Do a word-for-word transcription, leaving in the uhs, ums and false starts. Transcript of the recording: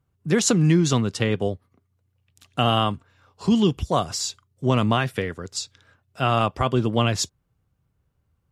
there's some news on the table. Um, Hulu Plus, one of my favorites, uh, probably the one I